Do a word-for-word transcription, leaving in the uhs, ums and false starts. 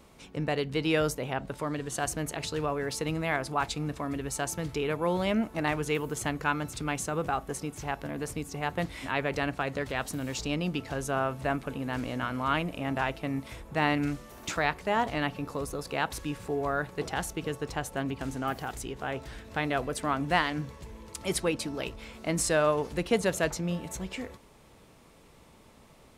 embedded videos. They have the formative assessments. Actually, while we were sitting there, I was watching the formative assessment data roll in, and I was able to send comments to my sub about this needs to happen or this needs to happen. I've identified their gaps in understanding because of them putting them in online, and I can then track that and I can close those gaps before the test, because the test then becomes an autopsy. If I find out what's wrong then, it's way too late. And so the kids have said to me, it's like you're